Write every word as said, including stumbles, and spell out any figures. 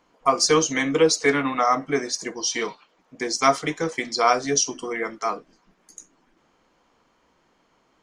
Els seus membres tenen una àmplia distribució, des d'Àfrica fins a Àsia Sud-oriental.